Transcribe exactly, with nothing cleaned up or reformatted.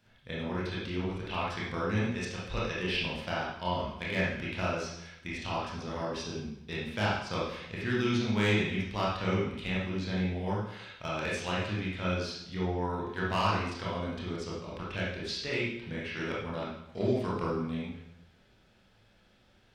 in order to deal with the toxic burden is to put additional fat on, again, because these toxins are harvested in, in fat. So if you're losing weight and you've plateaued and can't lose any more, uh, it's likely because your your body's gone into its, a, a protective state to make sure that we're not overburdening